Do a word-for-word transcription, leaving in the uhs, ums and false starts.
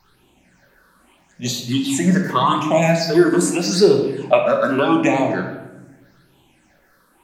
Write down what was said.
Just, you see the contrast there? This, this is a, a, a no-doubter.